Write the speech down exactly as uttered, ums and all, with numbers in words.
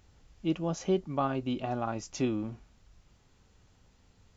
It was hit by the Allies too.